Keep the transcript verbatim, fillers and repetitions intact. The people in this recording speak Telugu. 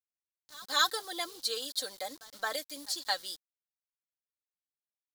భాగములం జేయుచుండన్ బరెతించి హవి